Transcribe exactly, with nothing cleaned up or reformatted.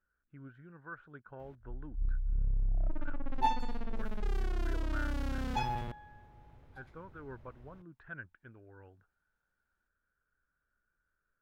He was universally called the Loot. As though there were but one lieutenant in the world.